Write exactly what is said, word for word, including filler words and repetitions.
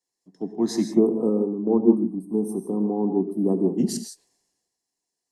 Le propos, c'est que euh, le monde du business est un monde qui a des risques.